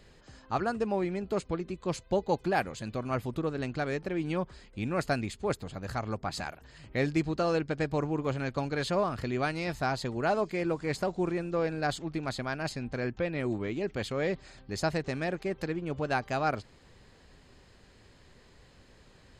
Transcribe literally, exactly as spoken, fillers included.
Hablan de movimientos políticos poco claros en torno al futuro del enclave de Treviño y no están dispuestos a dejarlo pasar. El diputado del P P por Burgos en el Congreso, Ángel Ibáñez, ha asegurado que lo que está ocurriendo en las últimas semanas entre el P N V y el P S O E les hace temer que Treviño pueda acabar